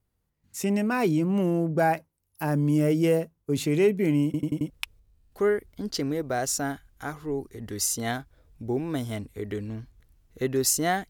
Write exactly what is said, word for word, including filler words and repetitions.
Sinimá yìí mú u gba àmì ẹ̀yẹ òṣèrébìnrin kor nkyɛmu ebaasa ahorow aduosia bom ma hɛn aduonu. Aduosia